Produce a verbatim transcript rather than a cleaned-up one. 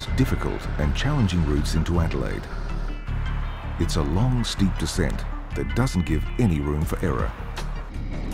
difficult and challenging routes into Adelaide. It's a long, steep descent that doesn't give any room for error.